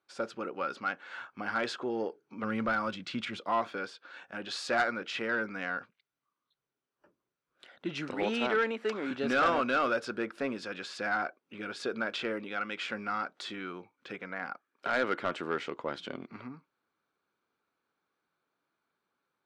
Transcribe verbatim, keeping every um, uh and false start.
So that's what it was. My my high school marine biology teacher's office, and I just sat in the chair in there. Did you the read or anything, or you just no, kinda... no? That's a big thing. Is I just sat. You got to sit in that chair, and you got to make sure not to take a nap. I have a controversial question. Mm-hmm.